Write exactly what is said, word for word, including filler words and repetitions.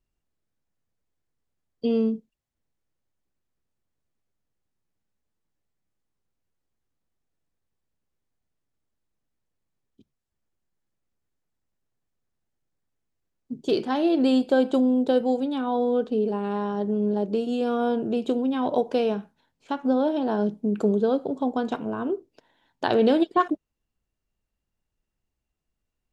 Ừ. Chị thấy đi chơi chung chơi vui với nhau thì là là đi ờ, đi chung với nhau ok à, khác giới hay là cùng giới cũng không quan trọng lắm, tại vì nếu như khác